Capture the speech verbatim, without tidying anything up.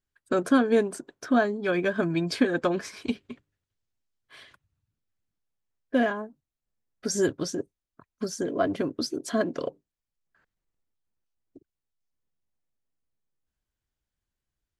怎么突然变，突然有一个很明确的东西？对啊，不是不是不是，完全不是，差很多。